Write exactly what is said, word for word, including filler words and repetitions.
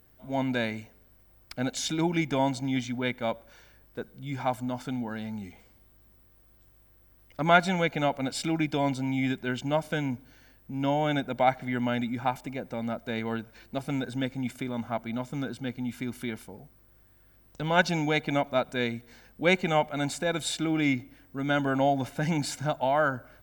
one day, and it slowly dawns on you as you wake up that you have nothing worrying you. Imagine waking up and it slowly dawns on you that there's nothing gnawing at the back of your mind that you have to get done that day, or nothing that is making you feel unhappy, nothing that is making you feel fearful. Imagine waking up that day, waking up and instead of slowly remembering all the things that are